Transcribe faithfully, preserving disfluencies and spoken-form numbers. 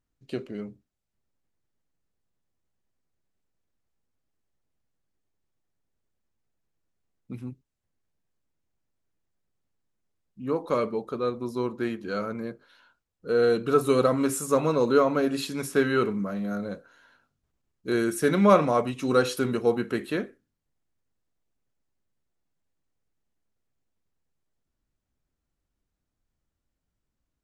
yapıyorum. Hı hı. Yok abi, o kadar da zor değil ya. Hani e, biraz öğrenmesi zaman alıyor ama el işini seviyorum ben yani. E, senin var mı abi hiç uğraştığın bir hobi peki?